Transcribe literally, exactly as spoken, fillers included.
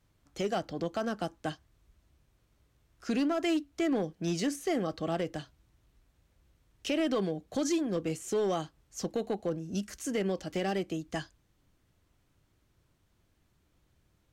手が届かなかった。車で行ってもにじゅっせんは取られた。けれども個人の別荘はそこここにいくつでも建てられていた。